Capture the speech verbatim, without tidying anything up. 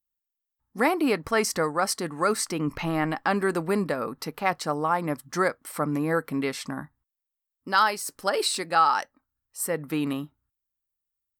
Randy had placed a rusted roasting pan under the window to catch a line of drip from the air conditioner. "Nice place you got," said Vinny.